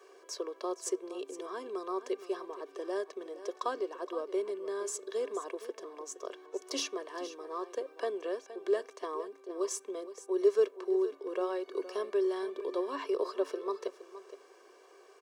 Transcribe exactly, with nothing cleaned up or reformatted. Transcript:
سلطات سيدني إنه هاي المناطق فيها معدلات من انتقال العدوى بين الناس غير معروفة المصدر، وبتشمل هاي المناطق بنرث وبلاك تاون وويست ميد وليفربول ورايد وكامبرلاند وضواحي أخرى في المنطقة.